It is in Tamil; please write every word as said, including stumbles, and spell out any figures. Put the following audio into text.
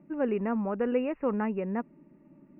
வலினா முதல்லயே சொன்னா என்ன?